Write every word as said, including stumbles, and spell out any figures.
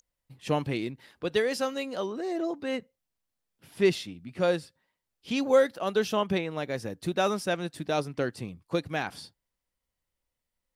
Sean Payton, but there is something a little bit fishy because he worked under Sean Payton, like I said, two thousand seven to two thousand thirteen. Quick maths.